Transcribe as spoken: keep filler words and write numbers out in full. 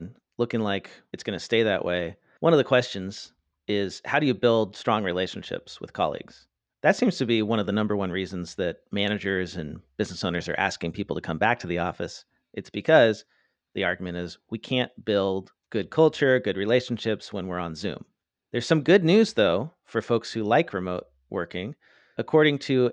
looking like it's going to stay that way. One of the questions is, how do you build strong relationships with colleagues? That seems to be one of the number one reasons that managers and business owners are asking people to come back to the office. It's because the argument is we can't build good culture, good relationships when we're on Zoom. There's some good news, though, for folks who like remote working. According to